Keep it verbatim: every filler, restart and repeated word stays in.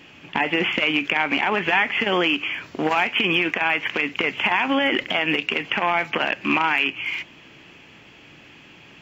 I just say you got me. I was actually watching you guys with the tablet and the guitar, but my